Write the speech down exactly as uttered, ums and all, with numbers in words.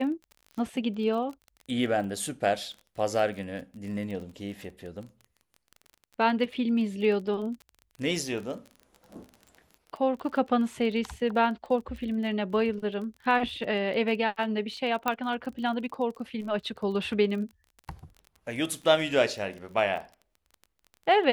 Nasıl gidiyor? İyi ben de süper. Pazar günü dinleniyordum, keyif yapıyordum. Ben de film izliyordum. Ne izliyordun? Korku Kapanı serisi. Ben korku filmlerine bayılırım. Her e, eve geldiğimde bir şey yaparken arka planda bir korku filmi açık olur benim. Ha, YouTube'dan video açar gibi bayağı. Evet,